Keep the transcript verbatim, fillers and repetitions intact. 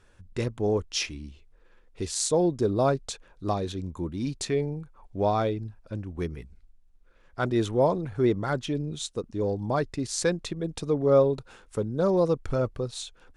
debauchee. His sole delight lies in good eating, wine, and women, and is one who imagines that the Almighty sent him into the world for no other purpose